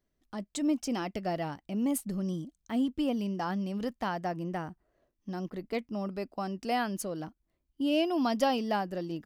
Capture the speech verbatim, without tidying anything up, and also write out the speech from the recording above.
ಅಚ್ಚುಮೆಚ್ಚಿನ ಆಟಗಾರ ಎಂ.ಎಸ್.ಧೋನಿ ಐ.ಪಿ.ಎಲ್.ಇಂದ ನಿವೃತ್ತ ಆದಾಗಿಂದ ನಂಗ್ ಕ್ರಿಕೆಟ್ ನೋಡ್ಬೇಕು ಅಂತ್ಲೇ ಅನ್ಸೋಲ್ಲ. ಏನೂ ಮಜಾ ಇಲ್ಲ ಅದ್ರಲ್ಲೀಗ.